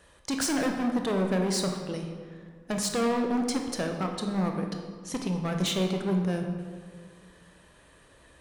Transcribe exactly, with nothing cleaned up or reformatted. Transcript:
Dixon opened the door very softly and stole on tiptoe up to Margaret, sitting by the shaded window.